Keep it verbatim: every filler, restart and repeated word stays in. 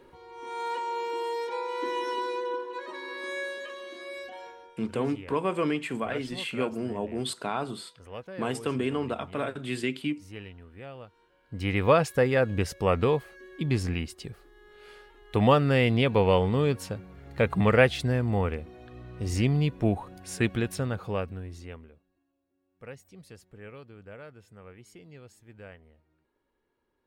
Então, Друзья, provavelmente vai прошло existir algum, красное alguns лето. casos, Золотая mas осень também não dá para повенела, dizer que зелень увяла. Дерева стоят без плодов и без листьев. Туманное небо волнуется, как мрачное море. Зимний пух сыплется на хладную землю. Простимся с природой до радостного весеннего свидания.